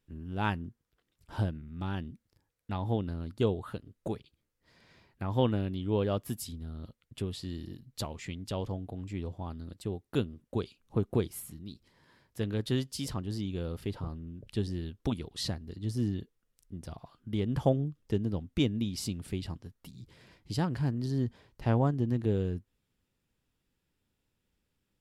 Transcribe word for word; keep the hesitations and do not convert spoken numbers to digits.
烂、很慢，然后呢又很贵。然后呢，你如果要自己呢，就是找寻交通工具的话呢，就更贵，会贵死你。整个就是机场就是一个非常就是不友善的，就是你知道联通的那种便利性非常的低。你想想看，就是台湾的那个